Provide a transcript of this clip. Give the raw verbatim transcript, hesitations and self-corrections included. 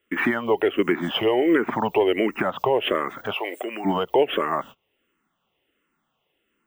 diciendo que su decisión es fruto de muchas cosas, es un cúmulo de cosas.